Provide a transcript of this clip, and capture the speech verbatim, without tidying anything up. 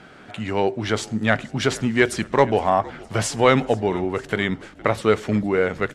Úžasný, nějaký úžasný věci pro Boha ve svém oboru, ve kterým pracuje, funguje, ve